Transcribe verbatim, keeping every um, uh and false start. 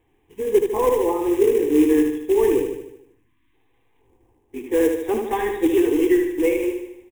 do the total on the unit leaders for you. Because sometimes the unit leaders may